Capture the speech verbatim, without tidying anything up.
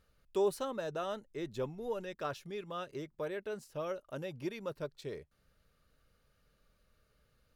તોસા મેદાન એ જમ્મુ અને કાશ્મીરમાં એક પર્યટન સ્થળ અને ગિરિમથક છે.